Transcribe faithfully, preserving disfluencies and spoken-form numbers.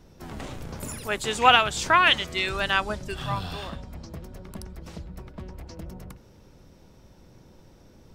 Which is what I was trying to do, and I went through the wrong door.